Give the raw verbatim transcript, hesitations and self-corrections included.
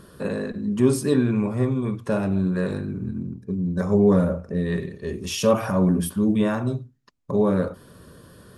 الجزء المهم بتاع ال- ال- اللي هو آه، الشرح أو الأسلوب يعني، هو